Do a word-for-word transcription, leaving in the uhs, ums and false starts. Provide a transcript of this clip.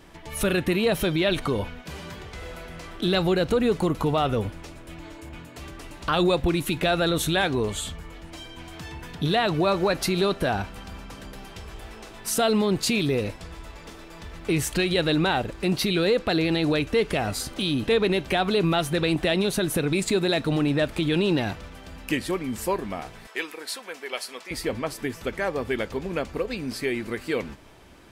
Ferretería Fevialco, Laboratorio Corcovado, Agua Purificada Los Lagos, La Guaguachilota, Salmon Chile, Estrella del Mar, en Chiloé, Palena y Guaytecas, y T V Net Cable, más de veinte años al servicio de la comunidad quillonina. Quillón Informa, el resumen de las noticias más destacadas de la comuna, provincia y región.